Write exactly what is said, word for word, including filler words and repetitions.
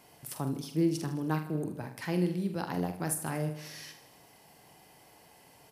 von Ich will nicht nach Monaco über Keine Liebe, I Like My Style.